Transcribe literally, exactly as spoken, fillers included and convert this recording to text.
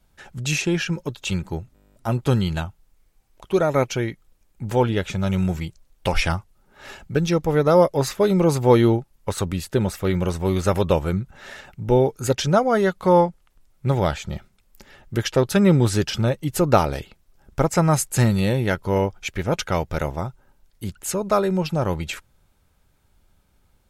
W dzisiejszym odcinku Antonina, która raczej woli, jak się na nią mówi, Tosia, będzie opowiadała o swoim rozwoju osobistym, o swoim rozwoju zawodowym, bo zaczynała jako, no właśnie, wykształcenie muzyczne i co dalej? Praca na scenie jako śpiewaczka operowa i co dalej można robić?